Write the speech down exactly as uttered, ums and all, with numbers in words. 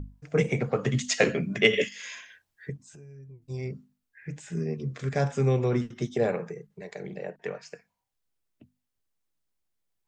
プレイができちゃうんで、普通に、普通に部活のノリ的なので、なんかみんなやってましたよ。